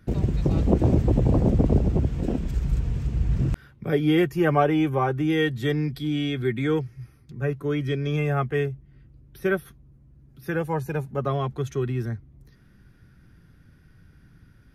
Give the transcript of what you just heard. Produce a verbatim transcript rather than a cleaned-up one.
भाई ये थी हमारी वादी जिन की वीडियो। भाई कोई जिन नहीं है यहाँ पे, सिर्फ सिर्फ और सिर्फ बताऊँ आपको स्टोरीज हैं।